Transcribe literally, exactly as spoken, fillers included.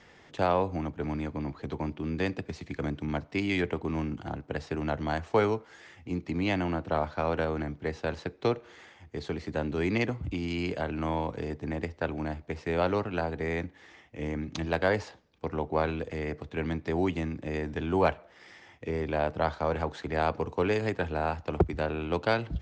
Chao, uno premonido con un objeto contundente, específicamente un martillo, y otro con un, al parecer, un arma de fuego. Intimidan a una trabajadora de una empresa del sector eh, solicitando dinero y al no eh, tener esta alguna especie de valor, la agreden eh, en la cabeza, por lo cual eh, posteriormente huyen eh, del lugar. Eh, la trabajadora es auxiliada por colegas y trasladada hasta el hospital local.